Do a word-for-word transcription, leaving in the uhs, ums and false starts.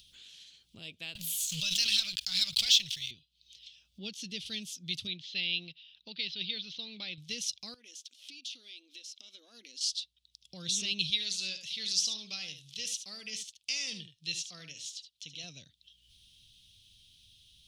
Like, that's... But then I have a, I have a question for you. What's the difference between saying, okay, so here's a song by this artist featuring this other artist, or mm-hmm. saying here's a here's a song by this artist and this artist together?